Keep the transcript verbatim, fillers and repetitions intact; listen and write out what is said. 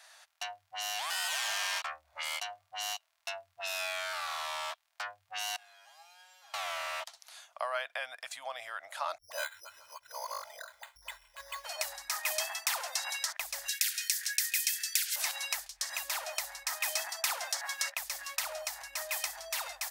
Alright, and if you want to hear it in context, this is what's going on here.